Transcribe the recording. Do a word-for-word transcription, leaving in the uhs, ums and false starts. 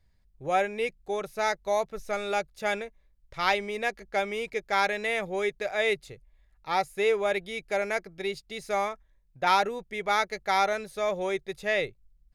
Wernicke Korsakoff संलक्षण थायमिनक कमीक कारणेँ होइत अछि आ से वर्गीकरणक दृष्टिसँ दारू पीबाक कारणसँ होइत छै।